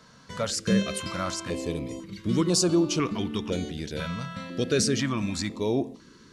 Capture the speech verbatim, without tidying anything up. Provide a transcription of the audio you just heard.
pekařské a cukrářské firmy. Původně se vyučil autoklempířem, poté se živil muzikou